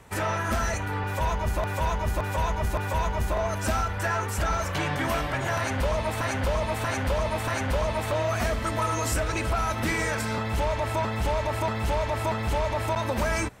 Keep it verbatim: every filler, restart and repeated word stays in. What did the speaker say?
seventy-five years, four before, four before, four before, four before the wave.